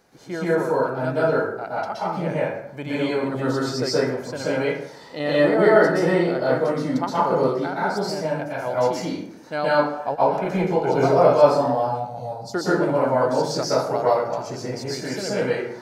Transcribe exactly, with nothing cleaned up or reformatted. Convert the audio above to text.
here, here for another uh, Talking Ahead Video University segment from CINEMATE. And we are today uh, going to talk about the Atlas ten F L T. Now, a lot of people, there's a lot of buzz online, and certainly one of our most successful product launches in the history of CINEMATE.